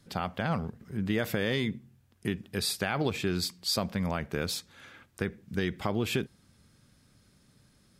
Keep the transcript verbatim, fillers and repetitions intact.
top down. The F A A, it establishes something like this. They they publish it.